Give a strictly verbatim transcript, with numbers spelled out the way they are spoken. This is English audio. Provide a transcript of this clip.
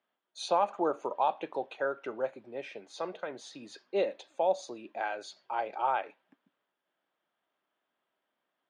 Software for optical character recognition sometimes sees it falsely as I I.